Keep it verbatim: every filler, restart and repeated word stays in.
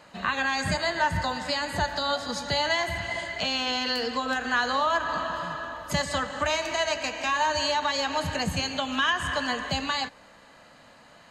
Agradecerles la confianza a todos ustedes. El gobernador se sorprende de que cada día vayamos creciendo más con el tema de